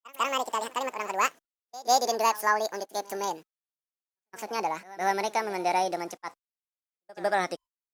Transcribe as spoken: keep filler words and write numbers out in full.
Sekarang mari kita lihat kalimat orang kedua. They didn't drive slowly on the trip to Maine. Maksudnya adalah bahwa mereka mengendarai dengan cepat. Coba perhatikan.